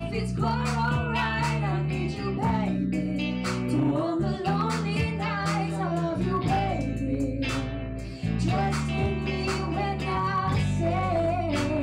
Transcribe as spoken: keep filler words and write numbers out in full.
If it's quite alright, I need you, baby, to warm the lonely nights. I love you, baby. Trust in me when I say